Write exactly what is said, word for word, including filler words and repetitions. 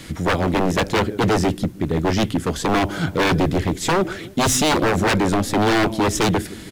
des pouvoirs organisateurs et des équipes pédagogiques et forcément euh, des directions. Ici, on voit des enseignants qui essayent de